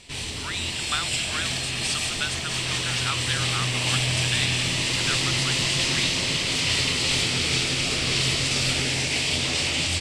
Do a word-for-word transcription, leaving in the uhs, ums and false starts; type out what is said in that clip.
Green Mountain Grills, some of the best pressure cookers out there on the market today. And their website is green.